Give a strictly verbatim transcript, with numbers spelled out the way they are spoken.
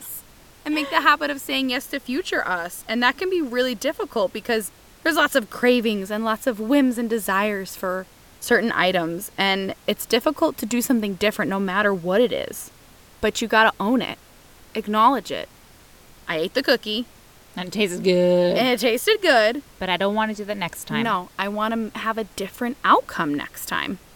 and make the habit of saying yes to future us. And that can be really difficult because there's lots of cravings and lots of whims and desires for certain items. And it's difficult to do something different no matter what it is. But you gotta own it. Acknowledge it. I ate the cookie. And it tasted good. And it tasted good. But I don't want to do that next time. No, I want to have a different outcome next time.